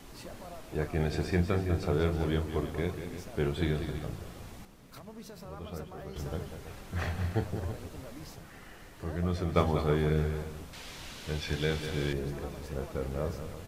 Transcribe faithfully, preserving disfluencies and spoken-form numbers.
Y a quienes se sientan sin saber muy bien por qué, pero siguen sentando. ¿Vosotros sabéis por qué sentáis? ¿Por qué nos sentamos ahí en, en silencio y en la eternidad?